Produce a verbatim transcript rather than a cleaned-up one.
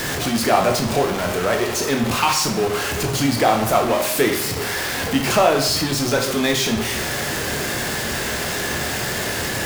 please God. That's important right there, right? It's impossible to please God without what? Faith. Because, here's his explanation,